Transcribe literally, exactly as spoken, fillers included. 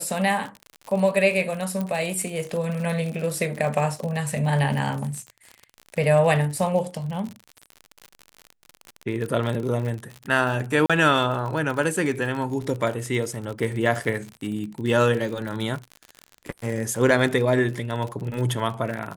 persona cómo cree que conoce un país y estuvo en un all inclusive capaz una semana nada más. Pero bueno, son gustos, ¿no? Sí, totalmente, totalmente. Nada, qué bueno. Bueno, parece que tenemos gustos parecidos en lo que es viajes y cuidado de la economía. Eh, seguramente igual tengamos como mucho más para,